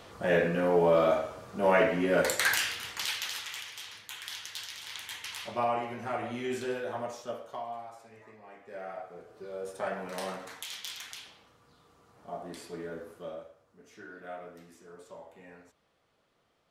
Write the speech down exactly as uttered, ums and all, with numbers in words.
I had no uh, no idea about even how to use it, how much stuff costs, anything like that. But uh, as time went on, obviously I've uh, matured out of these aerosol cans.